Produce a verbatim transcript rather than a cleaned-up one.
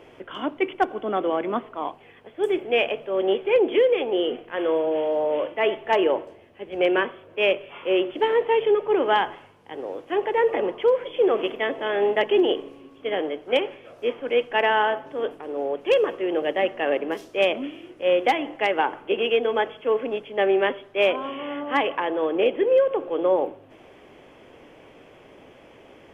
変わってきたことなどはありますか？そうですね、えっと、にせんじゅうねんに、あのー、だいいっかいを始めまして、えー、一番最初の頃はあの参加団体も調布市の劇団さんだけにしてたんですね。でそれからとあのテーマというのがだいいっかいはありまして、えー、だいいっかいはゲゲゲの町調布にちなみまして、はい、あのネズミ男の